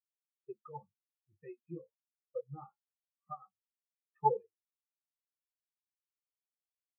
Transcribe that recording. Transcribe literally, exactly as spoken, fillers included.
digon i beidio bynnag rhan troi.